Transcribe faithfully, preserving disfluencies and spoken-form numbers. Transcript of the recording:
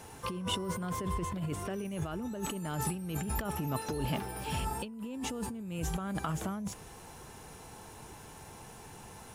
Game shows न सिर्फ इसमें हिस्सा लेने वालों बल्कि नाजरीन में भी काफ़ी मकबूल हैं। इन गेम शोज़ में मेज़बान आसान